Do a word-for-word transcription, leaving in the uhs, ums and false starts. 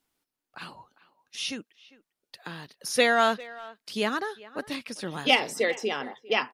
oh, shoot, shoot. Uh, Sarah Tiana? What the heck is her last name? Yeah, Sarah Tiana. Yeah.